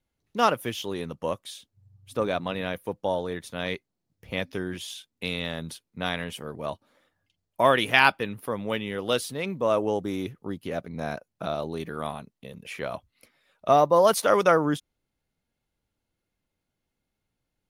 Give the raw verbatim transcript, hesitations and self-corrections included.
not officially in the books. Still got Monday Night Football later tonight. Panthers and Niners, or well, already happened from when you're listening, but we'll be recapping that uh, later on in the show. Uh, but let's start with our Rooster.